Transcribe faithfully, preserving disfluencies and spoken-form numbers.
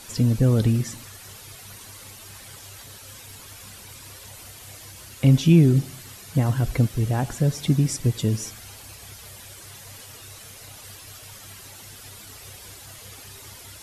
abilities. And you now have complete access to these switches.